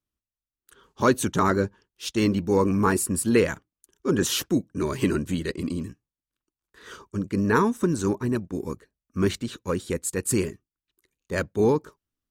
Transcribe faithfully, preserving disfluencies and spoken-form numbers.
Heutzutage stehen die Burgen meistens leer und es spukt nur hin und wieder in ihnen. Und genau von so einer Burg möchte ich euch jetzt erzählen. Der Burg